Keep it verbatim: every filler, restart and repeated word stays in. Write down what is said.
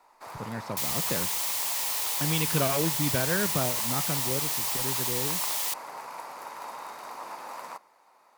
putting ourselves out there. I mean, it could always be better, but knock on wood, it's as good as it is.